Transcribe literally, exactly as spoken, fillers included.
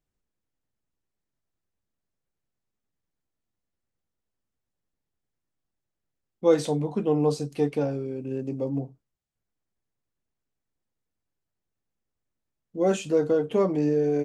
Ouais, ils sont beaucoup dans le lancer de caca, euh, les, les mammouths. Ouais, je suis d'accord avec toi, mais euh,